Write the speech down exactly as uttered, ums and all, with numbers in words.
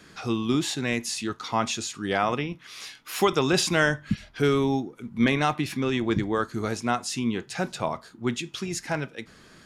hallucinates your conscious reality. For the listener who may not be familiar with your work, who has not seen your TED Talk, would you please kind of